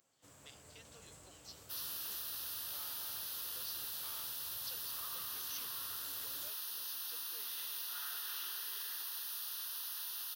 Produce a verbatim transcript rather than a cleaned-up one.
每天都有供给，那有的是它正常的音讯，有的可能是针对你